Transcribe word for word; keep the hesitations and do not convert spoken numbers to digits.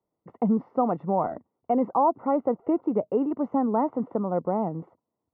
and so much more. And is all priced at fifty to eighty percent less than similar brands.